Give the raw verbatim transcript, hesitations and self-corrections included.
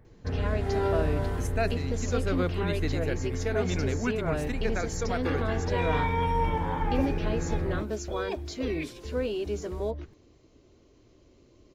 Stați liniștit, o să vă pun niște dinți artificiale, o minune. Ultimul strigăt al stomatologiei. In the case of numbers one, two, three, it is a more